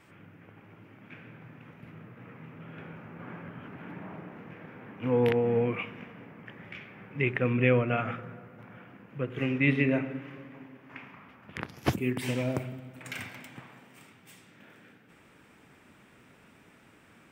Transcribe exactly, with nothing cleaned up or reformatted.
और दे कमरे वाला बाथरूम दीजिएगा गेट सारा